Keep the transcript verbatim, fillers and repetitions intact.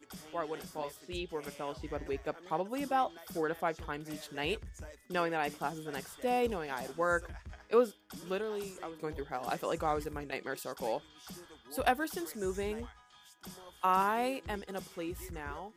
or I wouldn't fall asleep, or if I fell asleep, I'd wake up probably about four to five times each night, knowing that I had classes the next day, knowing I had work. It was literally, I was going through hell. I felt like I was in my nightmare circle. So ever since moving, I am in a place now